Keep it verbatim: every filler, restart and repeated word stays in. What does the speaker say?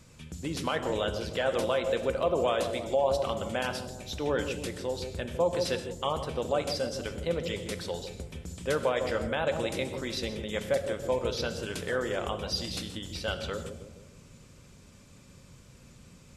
These microlenses gather light that would otherwise be lost on the masked storage pixels and focus it onto the light-sensitive imaging pixels, thereby dramatically increasing the effective photosensitive area on the C C D sensor.